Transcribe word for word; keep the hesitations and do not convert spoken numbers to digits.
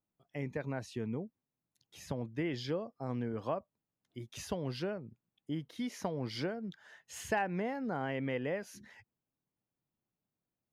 internationaux qui sont déjà en Europe et qui sont jeunes. Et qui sont jeunes, s'amènent en M L S